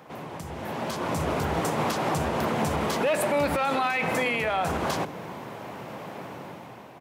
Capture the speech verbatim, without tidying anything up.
This booth, unlike the uh,